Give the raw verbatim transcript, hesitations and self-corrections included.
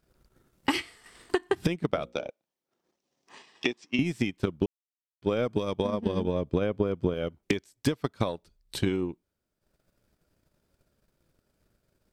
Think about that. It's easy to blah, blah, blah, blah, mm-hmm. blah, blah, blah, blah, blah. It's difficult to